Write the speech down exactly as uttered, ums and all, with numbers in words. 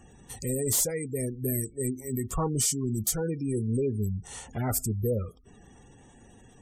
And they say that, that and they promise you an eternity of living after death.